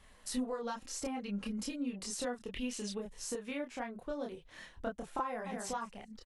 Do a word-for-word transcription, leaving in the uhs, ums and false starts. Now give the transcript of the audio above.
who were left standing continued to serve the pieces with severe tranquility, but the fire had slackened.